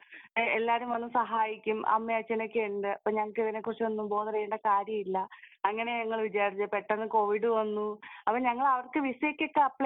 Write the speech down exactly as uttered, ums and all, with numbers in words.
എല്ലാരും വന്ന് സഹായിക്കും, അമ്മ അച്ഛനൊക്കെ ഉണ്ട്, അപ്പൊ ഞങ്ങൾക്ക് ഇതിനെ കുറിച്ചൊന്നും ബോധർ ചെയ്യേണ്ട കാര്യമില്ല. അങ്ങനെ ഞങ്ങൾ വിചാരിച്ചു. പെട്ടെന്ന് കോവിഡ് വന്നു. അപ്പൊ ഞങ്ങൾ അവർക്ക് വിസയ്ക്കൊക്കെ അപ്ലൈ